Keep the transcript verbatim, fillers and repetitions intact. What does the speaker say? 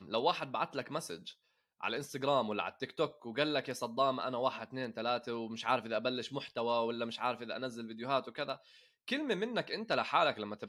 لو واحد بعت لك مسج على الانستغرام ولا على التيك توك وقال لك يا صدام انا واحد اثنين ثلاثة ومش عارف اذا ابلش محتوى ولا مش عارف اذا انزل فيديوهات وكذا، كلمة منك انت لحالك لما